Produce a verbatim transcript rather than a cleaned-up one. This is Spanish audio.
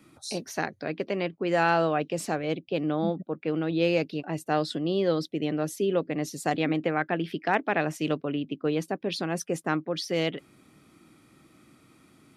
Exacto, hay que tener cuidado, hay que saber que no porque uno llegue aquí a Estados Unidos pidiendo asilo que necesariamente va a calificar para el asilo político, y estas personas que están por ser